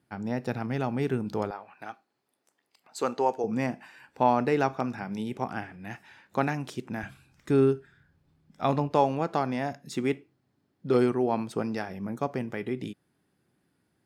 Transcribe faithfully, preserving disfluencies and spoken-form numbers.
แบบนี้จะทำให้เราไม่ลืมตัวเรานะส่วนตัวผมเนี่ยพอได้รับคำถามนี้พออ่านนะก็นั่งคิดนะคือเอาตรงๆว่าตอนนี้ชีวิตโดยรวมส่วนใหญ่มันก็เป็นไปด้วยดี